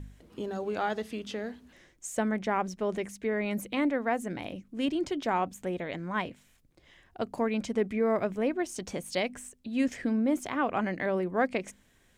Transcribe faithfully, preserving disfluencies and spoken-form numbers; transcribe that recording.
You know, we are the future. Summer jobs build experience and a resume, leading to jobs later in life. According to the Bureau of Labor Statistics, youth who miss out on an early work experience